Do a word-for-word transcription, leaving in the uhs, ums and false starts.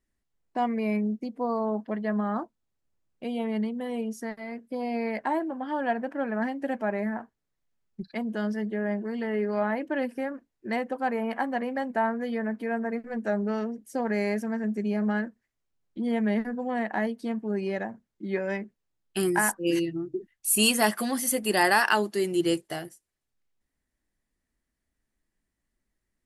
también tipo por llamada. Ella viene y me dice que, ay, vamos a hablar de problemas entre pareja. Entonces yo vengo y le digo, ay, pero es que le tocaría andar inventando y yo no quiero andar inventando sobre eso, me sentiría mal. Y ella me dijo como de, ay, quien pudiera. Y yo de, En ah, serio. Sí, o sea, es como si se tirara autoindirectas.